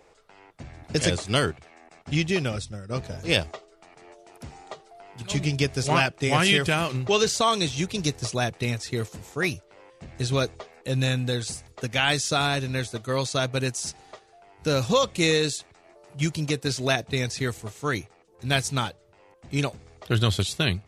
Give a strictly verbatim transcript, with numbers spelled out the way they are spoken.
It's as a nerd. You do know it's nerd, okay? Yeah. But you can get this why, lap dance. Why are you here doubting? For, well, this song is "You Can Get This Lap Dance Here for Free," is what. And then there's the guy's side and there's the girl side, but it's the hook is "You can get this lap dance here for free," and that's not, you know, there's no such thing.